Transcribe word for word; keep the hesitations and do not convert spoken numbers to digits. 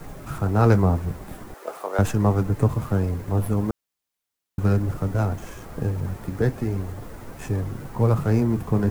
הכנה למוות, החוויה של מוות בתוך החיים, מה זה אומר ולד מחדש, טיבטים שכל החיים מתכוננים